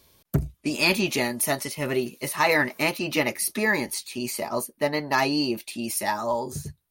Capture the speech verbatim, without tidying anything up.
The antigen sensitivity is higher in antigen-experienced T cells than in naive T cells.